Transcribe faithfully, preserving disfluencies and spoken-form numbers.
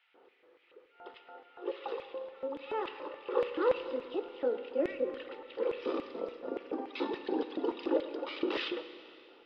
How did you get so dirty?